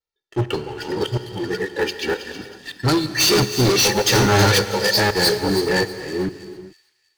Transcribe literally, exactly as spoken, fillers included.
Tuto možnost bude každý. Mají všichni občané Evropské unie.